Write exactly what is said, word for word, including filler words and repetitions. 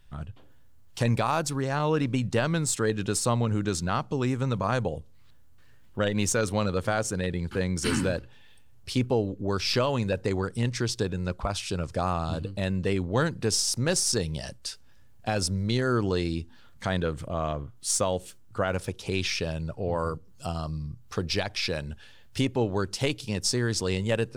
God. Can God's reality be demonstrated to someone who does not believe in the Bible? Right? And he says one of the fascinating things is that people were showing that they were interested in the question of God, mm-hmm. and they weren't dismissing it as merely kind of uh, self-gratification or um, projection. People were taking it seriously, and yet at